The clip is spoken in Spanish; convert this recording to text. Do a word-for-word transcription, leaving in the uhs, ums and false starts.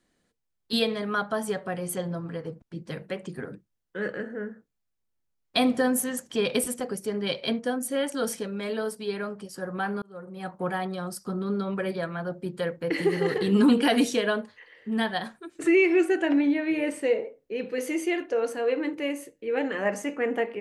Y en el mapa sí aparece el nombre de Peter Pettigrew. Uh-huh. Entonces, que es esta cuestión de, entonces los gemelos vieron que su hermano dormía por años con un hombre llamado Peter Pettigrew y nunca dijeron nada. Sí, justo también yo vi ese. Y pues sí es cierto, o sea, obviamente es, iban a darse cuenta que